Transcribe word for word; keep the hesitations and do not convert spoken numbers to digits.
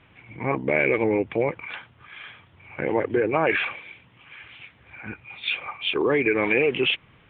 Not a bad looking little point. It might be a knife. It's serrated on the edges.